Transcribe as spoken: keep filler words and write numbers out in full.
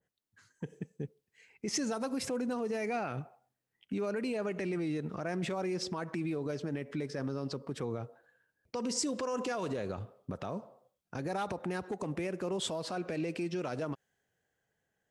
इससे ज्यादा कुछ थोड़ी ना हो जाएगा. You already have a television और आई एम श्योर ये स्मार्ट टीवी होगा, इसमें नेटफ्लिक्स, अमेजॉन सब कुछ होगा. तो अब इससे ऊपर और क्या हो जाएगा बताओ. अगर आप अपने आप को कंपेयर करो सौ साल पहले के जो राजा